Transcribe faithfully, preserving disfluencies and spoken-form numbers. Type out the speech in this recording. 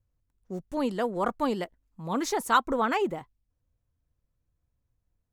உப்பும் இல்ல, உரப்பும் இல்ல. மனுஷன் சாப்பிடுவானா இத?